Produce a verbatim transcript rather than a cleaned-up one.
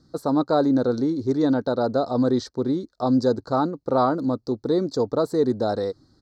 ಸಮಕಾಲೀನರಲ್ಲಿ ಹಿರಿಯ ನಟರಾದ ಅಮರೀಶ್ ಪುರಿ, ಅಮ್ಜದ್ ಖಾನ್, ಪ್ರಾಣ್ ಮತ್ತು ಪ್ರೇಮ್ ಚೋಪ್ರಾ ಸೇರಿದ್ದಾರೆ.